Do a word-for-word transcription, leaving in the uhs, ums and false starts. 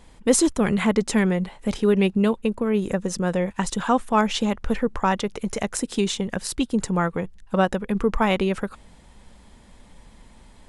Mister Thornton had determined that he would make no inquiry of his mother as to how far she had put her project into execution of speaking to Margaret about the impropriety of her